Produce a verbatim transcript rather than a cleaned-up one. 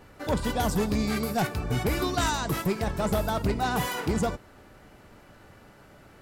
Posto de gasolina, vem do lado, tem a casa da prima Isa.